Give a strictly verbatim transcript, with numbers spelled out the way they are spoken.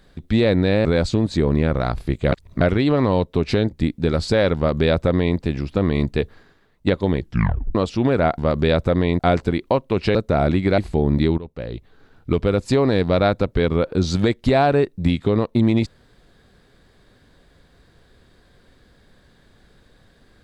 Il P N R assunzioni a raffica. Arrivano ottocento della Serva, beatamente, giustamente, Iacometti. Assumerà, va beatamente, altri ottocento statali grazie ai fondi europei. L'operazione è varata per svecchiare, dicono i ministri.